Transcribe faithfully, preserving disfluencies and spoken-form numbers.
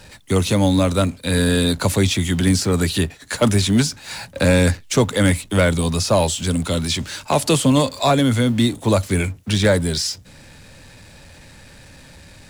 Görkem onlardan e, kafayı çekiyor, birinci sıradaki kardeşimiz. E, çok emek verdi o da, sağ olsun canım kardeşim. Hafta sonu Alem F M'e bir kulak verin, rica ederiz.